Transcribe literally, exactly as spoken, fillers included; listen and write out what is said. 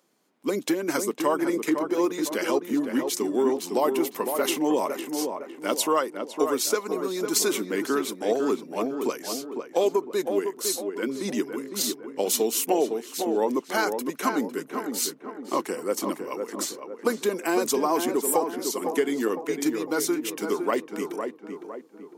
LinkedIn has LinkedIn the targeting has the capabilities targeting to help you to reach help the world's the largest world's professional audience. audience. That's right. That's right. Over seventy million decision makers all in one place. All the big wigs, then medium wigs, also small wigs who are on the path to becoming big wigs. Okay, that's enough about wigs. LinkedIn Ads allows you to focus on getting your B two B message to the right people.